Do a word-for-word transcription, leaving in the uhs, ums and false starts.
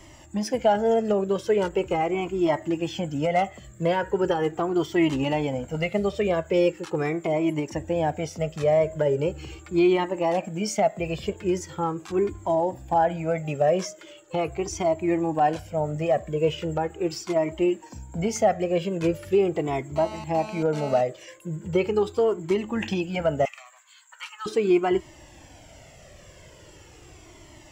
मैं इसके ख्याल से लोग दोस्तों यहाँ पे कह रहे हैं कि ये एप्लीकेशन रियल है। मैं आपको बता देता हूँ दोस्तों ये रियल है या नहीं। तो देखें दोस्तों यहाँ पे एक कमेंट है, ये देख सकते हैं यहाँ पे इसने किया है एक भाई ने, ये यहाँ पे कह रहा है कि this application is harmful of for your device, hackers hack your mobile from the application but it's reality this application give free internet but hack your mobile. देखें दोस्तों बिल्कुल ठीक ये बंदा है। देखें दोस्तों ये वाली